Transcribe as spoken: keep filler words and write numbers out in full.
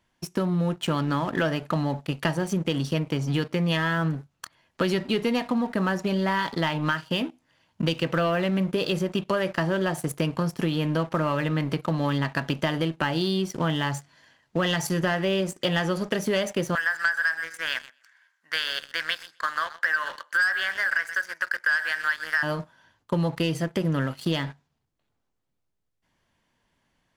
Visto mucho, ¿no? Lo de como que casas inteligentes. Yo tenía, pues yo yo tenía como que más bien la la imagen de que probablemente ese tipo de casas las estén construyendo probablemente como en la capital del país o en las o en las ciudades, en las dos o tres ciudades que son las más grandes de de de México, ¿no? Pero todavía en el resto siento que todavía no ha llegado como que esa tecnología.